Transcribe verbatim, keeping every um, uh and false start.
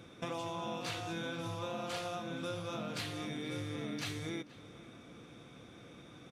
را دلبرم ببری